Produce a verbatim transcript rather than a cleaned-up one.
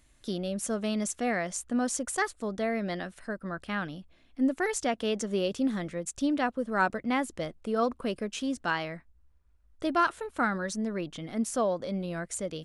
He named Sylvanus Ferris the most successful dairyman of Herkimer County. In the first decades of the eighteen hundreds, teamed up with Robert Nesbitt, the old Quaker cheese buyer. They bought from farmers in the region and sold in New York City.